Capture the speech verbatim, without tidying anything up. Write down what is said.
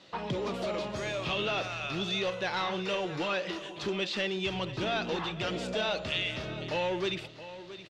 Do it for the real. Hold up, Uzi off that I don't know what. Too much Henny in my gut, O G got me stuck. Already